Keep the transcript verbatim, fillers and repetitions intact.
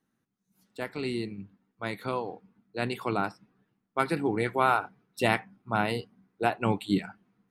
แจ็คลีน ไมเคิล และนิโคลัสมักจะถูกเรียกว่าแจ็ค ไมค์ และโนเกีย